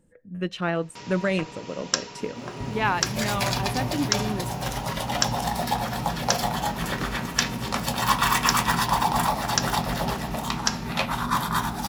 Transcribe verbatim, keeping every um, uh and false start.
the child's, the reins a little bit too. Yeah, you know, as I've been reading this.